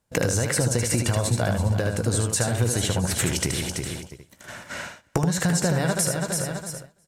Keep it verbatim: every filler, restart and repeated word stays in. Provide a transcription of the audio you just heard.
sechsundsechzigtausendeinhundert sozialversicherungspflichtig. Bundeskanzler Merz